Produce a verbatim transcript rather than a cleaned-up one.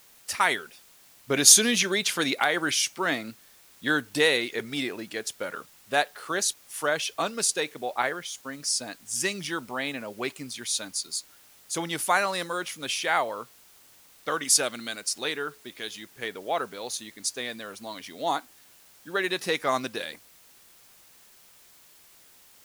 tired. But as soon as you reach for the Irish Spring, your day immediately gets better. That crisp, fresh, unmistakable Irish Spring scent zings your brain and awakens your senses. So when you finally emerge from the shower, thirty-seven minutes later, because you pay the water bill so you can stay in there as long as you want, you're ready to take on the day.